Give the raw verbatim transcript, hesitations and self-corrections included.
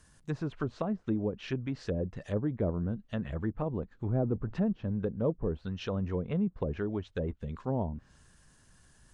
This is precisely what should be said to every government and every public who have the pretension that no person shall enjoy any pleasure which they think wrong.